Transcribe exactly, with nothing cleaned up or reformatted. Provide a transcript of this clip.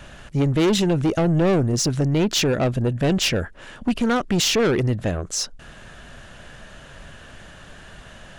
The invasion of the unknown is of the nature of an adventure. We cannot be sure in advance.